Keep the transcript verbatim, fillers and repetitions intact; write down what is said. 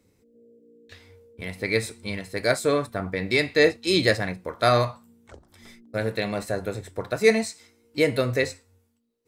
Y en este caso, y en este caso están pendientes y ya se han exportado. Por eso tenemos estas dos exportaciones. Y entonces